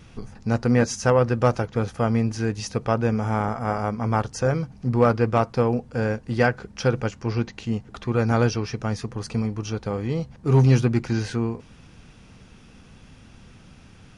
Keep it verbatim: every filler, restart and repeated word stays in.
Natomiast cała debata, która trwała między listopadem a, a, a marcem, była debatą, jak czerpać pożytki, które należą się państwu polskiemu i budżetowi, również w dobie kryzysu